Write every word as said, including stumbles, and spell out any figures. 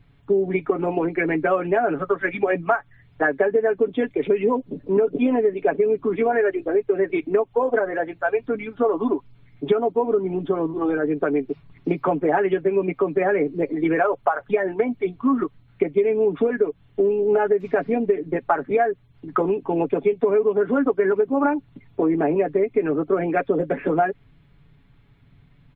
público no hemos incrementado en nada, nosotros seguimos en más. El alcalde de Alconchel, que soy yo, no tiene dedicación exclusiva del ayuntamiento, es decir, no cobra del ayuntamiento ni un solo duro. Yo no cobro ni un solo duro del ayuntamiento. Mis concejales, yo tengo mis concejales liberados parcialmente incluso, que tienen un sueldo, una dedicación de, de parcial con, con ochocientos euros de sueldo, que es lo que cobran. Pues imagínate que nosotros en gastos de personal